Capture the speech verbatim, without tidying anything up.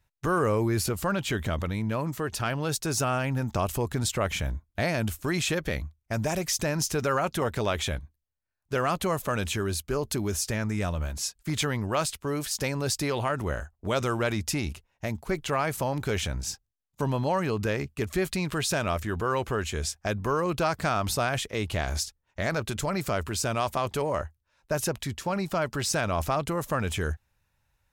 Burrow is a furniture company known for timeless design and thoughtful construction, and free shipping, and that extends to their outdoor collection. Their outdoor furniture is built to withstand the elements, featuring rust-proof stainless steel hardware, weather-ready teak, and quick-dry foam cushions. For Memorial Day, get fifteen percent off your Burrow purchase at burrow.com slash ACAST and up to twenty-five percent off outdoor. That's up to twenty-five percent off outdoor furniture